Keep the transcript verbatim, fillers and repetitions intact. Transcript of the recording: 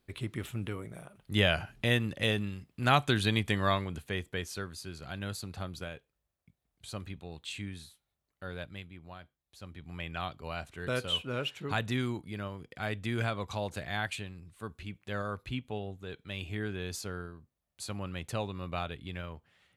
to keep you from doing that. Yeah. And, and not there's anything wrong with the faith-based services. I know sometimes that some people choose, or that may be why some people may not go after it. That's, so that's true. I do, you know, I do have a call to action for people. There are people that may hear this, or someone may tell them about it, you know,